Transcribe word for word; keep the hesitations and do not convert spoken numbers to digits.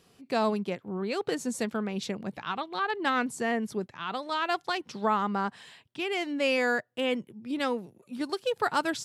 go and get real business information without a lot of nonsense, without a lot of like drama. Get in there and, you know, you're looking for other